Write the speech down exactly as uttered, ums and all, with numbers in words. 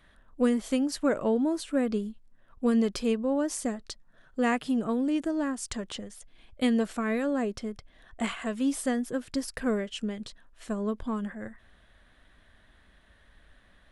When things were almost ready, when the table was set, lacking only the last touches, and the fire lighted, a heavy sense of discouragement fell upon her.